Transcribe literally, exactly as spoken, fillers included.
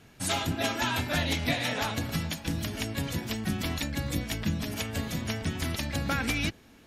Son de una periquera.